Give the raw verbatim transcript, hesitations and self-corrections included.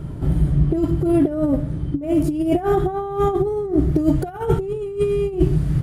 टुकड़ों में जी रहा हूँ तू कहीं